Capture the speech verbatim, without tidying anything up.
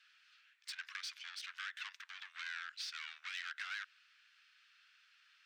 It's an impressive holster, very comfortable to wear, so whether you're a guy or